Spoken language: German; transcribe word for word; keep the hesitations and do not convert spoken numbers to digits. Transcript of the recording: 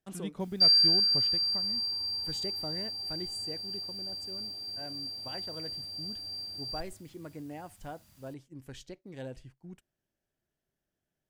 Hast du die Kombination Versteckfange? Versteckfange fand ich sehr gute Kombination. Ähm, war ich auch relativ gut. Wobei es mich immer genervt hat, weil ich im Verstecken relativ gut